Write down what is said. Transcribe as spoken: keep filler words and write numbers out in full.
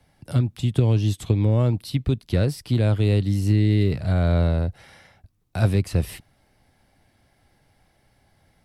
un petit enregistrement, un petit podcast qu'il a réalisé euh, avec sa fille.